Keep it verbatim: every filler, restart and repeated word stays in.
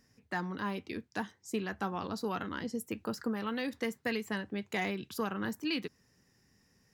tämä mun äitiyttä sillä tavalla suoranaisesti, koska meillä on ne yhteiset pelisäännöt, mitkä ei suoranaisesti liity.